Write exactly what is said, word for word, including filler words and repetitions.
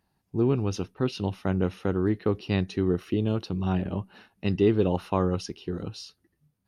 Lewin was a personal friend of Federico Cantu Rufino Tamayo and David Alfaro Siqueiros.